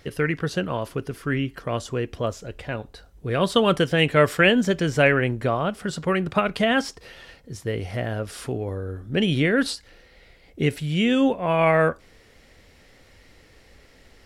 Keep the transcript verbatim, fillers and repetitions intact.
Get thirty percent off with the free Crossway Plus account. We also want to thank our friends at Desiring God for supporting the podcast, as they have for many years. If you are